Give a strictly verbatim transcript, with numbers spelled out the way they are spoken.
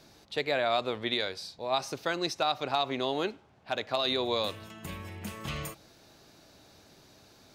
Check out our other videos, or ask the friendly staff at Harvey Norman how to colour your world.